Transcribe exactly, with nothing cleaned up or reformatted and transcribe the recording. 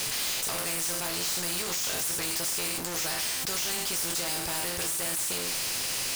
Organizowaliśmy już w Britowskiej Górze dożynki z udziałem pary prezydenckiej